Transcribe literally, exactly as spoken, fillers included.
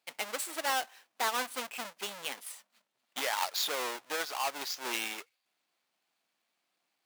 And this is about balancing convenience. Yeah, so there's obviously